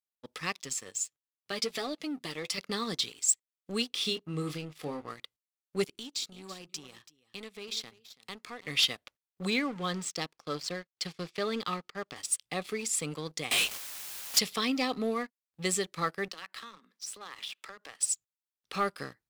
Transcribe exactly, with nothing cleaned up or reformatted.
practices. By developing better technologies, we keep moving forward. With each new idea, innovation, and partnership, we're one step closer to fulfilling our purpose every single day. To find out more, visit parker dot com slash purpose. Parker,